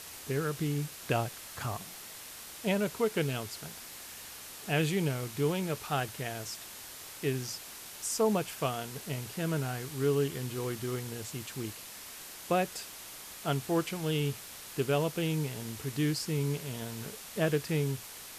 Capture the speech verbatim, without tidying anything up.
therapy dot com. And a quick announcement. As you know, doing a podcast is so much fun, and Kim and I really enjoy doing this each week. But unfortunately, developing and producing and editing